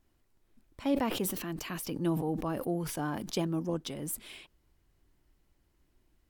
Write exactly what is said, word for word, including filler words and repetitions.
Payback is a fantastic novel by author Gemma Rogers.